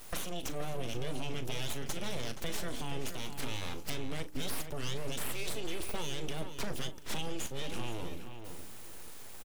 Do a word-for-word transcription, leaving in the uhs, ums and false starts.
Personal grow with a new home advisor today at Fisher Homes dot com and make this spring the season you find your perfect home sweet home.